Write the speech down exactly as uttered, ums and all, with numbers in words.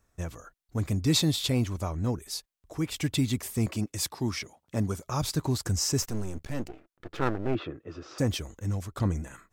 Ever. When conditions change without notice, quick strategic thinking is crucial. And with obstacles consistently impending, determination is essential in overcoming them.